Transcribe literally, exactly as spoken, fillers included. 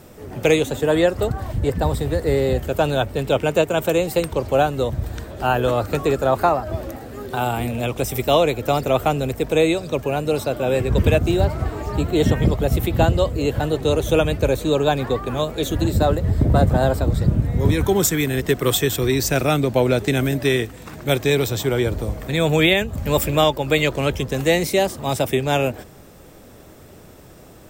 predios a cielo abierto y estamos eh, tratando dentro de la planta de transferencia, incorporando a la gente que trabajaba, a, en, a los clasificadores que estaban trabajando en este predio, incorporándolos a través de cooperativas y, y ellos mismos clasificando y dejando todo solamente residuo orgánico que no es utilizable para trasladar a San José. Gobierno, ¿cómo se viene en este proceso de ir cerrando paulatinamente vertederos a cielo abierto? Venimos muy bien, hemos firmado convenios con ocho intendencias, vamos a firmar